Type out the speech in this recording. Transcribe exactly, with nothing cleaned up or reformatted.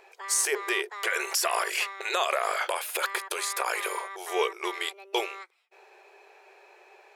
C D Kansai Nara Perfecto Style Volume um.